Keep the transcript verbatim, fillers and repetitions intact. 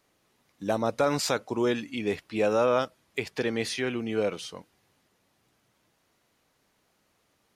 La matanza cruel y despiadada estremeció el universo.